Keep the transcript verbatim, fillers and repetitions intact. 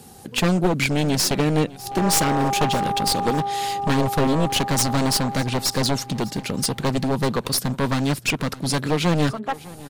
Ciągłe brzmienie syreny w tym samym przedziale czasowym. Na infolinii przekazywane są także wskazówki dotyczące prawidłowego postępowania w przypadku zagrożenia.